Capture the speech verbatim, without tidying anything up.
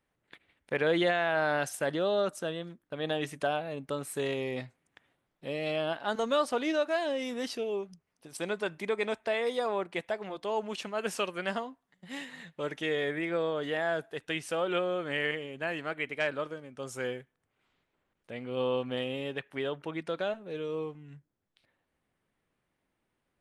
Pero ella salió también, también a visitar, entonces eh, ando medio solido acá y de hecho se nota el tiro que no está ella porque está como todo mucho más desordenado. Porque digo, ya estoy solo, me- nadie me va a criticar el orden, entonces tengo, me he descuidado un poquito acá, pero mm,